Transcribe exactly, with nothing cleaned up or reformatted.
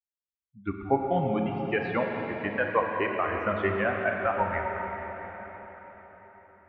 De profondes modifications ont été apportées par les ingénieurs Alfa Romeo.